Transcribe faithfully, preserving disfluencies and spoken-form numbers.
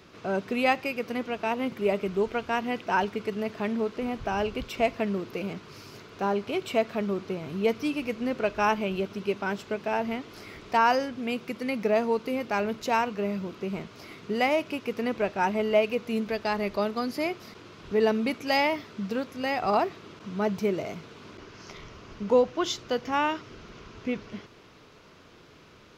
क्रिया के कितने प्रकार हैं? क्रिया के दो प्रकार हैं। ताल के कितने खंड होते हैं? ताल के छः खंड होते हैं। ताल के छः खंड होते हैं। यति के कितने प्रकार हैं? यति के पांच प्रकार हैं। ताल में कितने ग्रह होते हैं? ताल में चार ग्रह होते हैं। लय के कितने प्रकार हैं? लय के तीन प्रकार हैं। कौन कौन से? विलंबित लय, द्रुत लय और मध्य लय। गोपुच्छ तथा